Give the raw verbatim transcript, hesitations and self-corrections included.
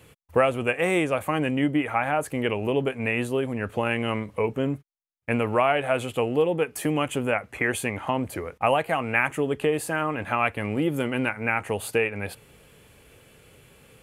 Whereas with the A's, I find the new beat hi-hats can get a little bit nasally when you're playing them open, and the ride has just a little bit too much of that piercing hum to it. I like how natural the K's sound and how I can leave them in that natural state and they